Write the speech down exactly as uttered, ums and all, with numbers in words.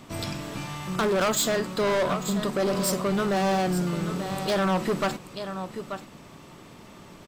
Allora ho scelto appunto quelle che secondo me mh, erano più par- erano più par-